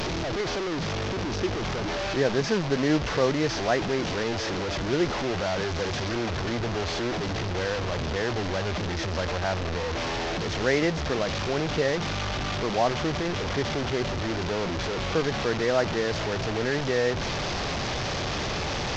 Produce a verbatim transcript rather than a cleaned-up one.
I think some of these keeping secrets from it. Yeah, this is the new Proteus lightweight rain suit. What's really cool about it is that it's a really breathable suit that you can wear in like variable weather conditions like we're having today. It's rated for like twenty K for waterproofing and fifteen K for breathability. So it's perfect for a day like this where it's a wintry day.